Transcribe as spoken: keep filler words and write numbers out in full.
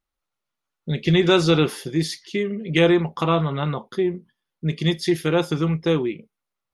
Nekni d azref d isekkim, gar imeqqranen ad neqqim, nekni d tifrat d umtawi.